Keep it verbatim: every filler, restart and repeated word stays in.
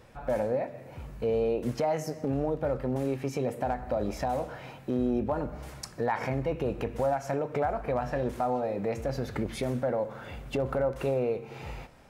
perder. Eh, ya es muy pero que muy difícil estar actualizado y bueno, la gente que, que pueda hacerlo, claro que va a ser el pago de, de esta suscripción, pero yo creo que